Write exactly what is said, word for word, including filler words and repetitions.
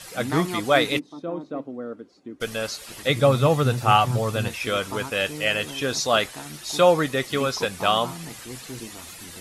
a goofy way. It's so self-aware of its stupidness. It goes over the top more than it should with it, and it's just like so ridiculous and dumb.